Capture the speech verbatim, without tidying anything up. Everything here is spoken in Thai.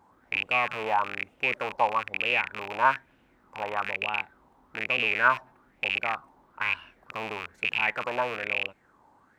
ผมก็พยายามพูดตรงๆว่าผมไม่อยากดูนะภรรยาบอกว่ามึงต้องดูนะผมก็อ่ะต้องดูสุดท้ายก็ไปนั่งอยู่ในโรงแล้ว